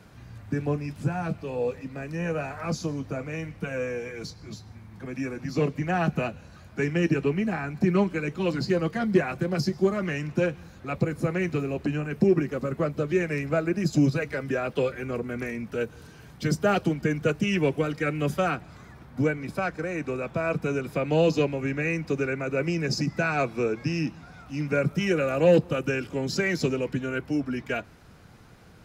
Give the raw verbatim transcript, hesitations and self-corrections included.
demonizzato in maniera assolutamente, come dire, disordinata dai media dominanti. Non che le cose siano cambiate, ma sicuramente l'apprezzamento dell'opinione pubblica per quanto avviene in Valle di Susa è cambiato enormemente. C'è stato un tentativo qualche anno fa, due anni fa credo, da parte del famoso movimento delle Madamine Sitav di invertire la rotta del consenso dell'opinione pubblica